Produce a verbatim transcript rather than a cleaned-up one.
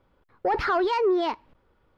我讨厌你。